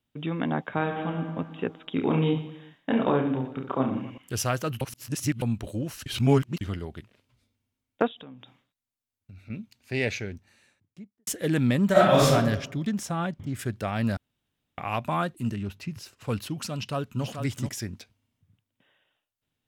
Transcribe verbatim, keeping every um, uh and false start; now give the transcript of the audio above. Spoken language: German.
Studium in der Karl von Ossietzky-Uni in Oldenburg begonnen. Das heißt also, das ist die Beruf Psychologin. Das stimmt. Mhm. Sehr schön. Gibt es Elemente aus deiner Studienzeit, die für deine Arbeit in der Justizvollzugsanstalt noch wichtig sind?